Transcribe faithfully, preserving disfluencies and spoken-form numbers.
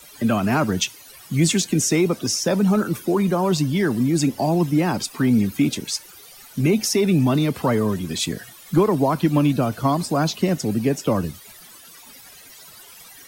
And on average, users can save up to seven hundred forty dollars a year when using all of the app's premium features. Make saving money a priority this year. Go to rocketmoney.com slash cancel to get started.